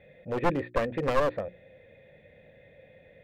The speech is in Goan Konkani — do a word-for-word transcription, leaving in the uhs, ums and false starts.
म्हज्या लिस्टांची नांवां सांग